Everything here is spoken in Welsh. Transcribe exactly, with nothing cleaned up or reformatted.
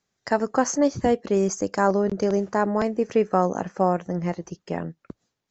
Cafodd gwasanaethau brys eu galw yn dilyn damwain ddifrifol ar ffordd yng Ngheredigion.